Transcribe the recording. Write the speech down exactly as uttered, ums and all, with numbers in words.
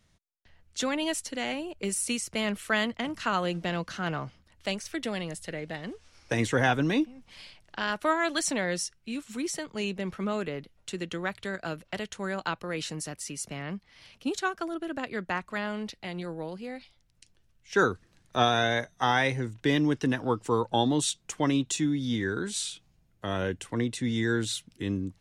Joining us today is C-SPAN friend and colleague Ben O'Connell. Thanks for joining us today, Ben. Thanks for having me. Uh, for our listeners, you've recently been promoted to the Director of Editorial Operations at C-SPAN. Can you talk a little bit about your background and your role here? Sure. Uh, I have been with the network for almost twenty-two years. Uh, twenty-two years in